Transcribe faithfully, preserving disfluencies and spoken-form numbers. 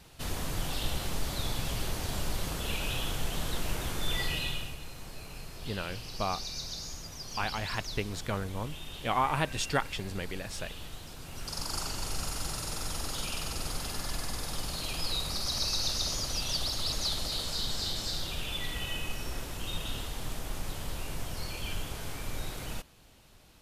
You know, but I, I had things going on. You know, I, I had distractions, maybe, let's say.